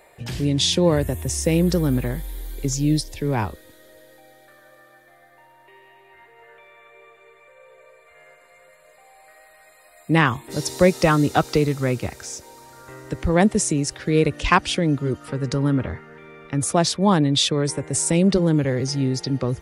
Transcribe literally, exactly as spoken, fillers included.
we ensure that the same delimiter is used throughout. Now, let's break down the updated regex. The parentheses create a capturing group for the delimiter, and slash one ensures that the same delimiter is used in both